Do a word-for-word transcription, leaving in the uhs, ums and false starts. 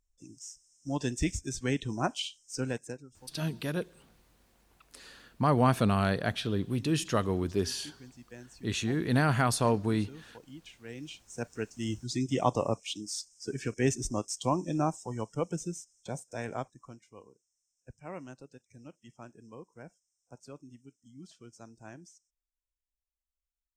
things. More than six is way too much, so let's settle for... Don't get it. My wife and I actually, we do struggle with this issue. In our household, we... for each range separately using the other options. So if your bass is not strong enough for your purposes, just dial up the control. A parameter that cannot be found in MoGraph, but certainly would be useful sometimes,